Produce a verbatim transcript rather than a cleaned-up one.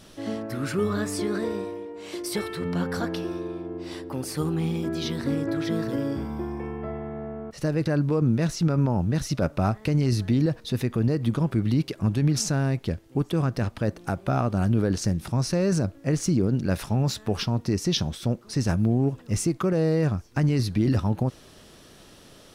Toujours assuré, surtout pas craquer, consommer, digérer, tout gérer. C'est avec l'album Merci Maman, Merci Papa qu'Agnès Bihl se fait connaître du grand public en deux mille cinq. Auteur-interprète à part dans la nouvelle scène française, elle sillonne la France pour chanter ses chansons, ses amours et ses colères. Agnès Bihl rencontre